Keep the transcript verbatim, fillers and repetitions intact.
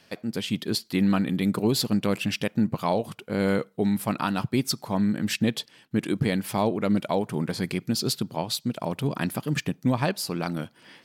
Unterschied ist, den man in den größeren deutschen Städten braucht, äh, um von A nach B zu kommen, im Schnitt mit Ö P N V oder mit Auto. Und das Ergebnis ist, du brauchst mit Auto einfach im Schnitt nur halb so lange.